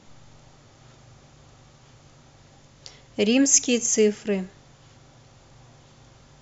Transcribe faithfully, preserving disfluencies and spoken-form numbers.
римские цифры